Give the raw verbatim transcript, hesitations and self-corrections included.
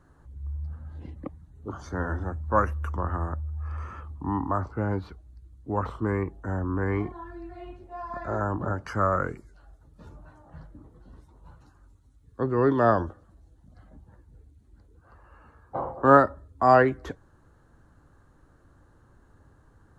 The chairs that break my heart. My friends with me and me. I'm okay. What are you doing, Mum? Right.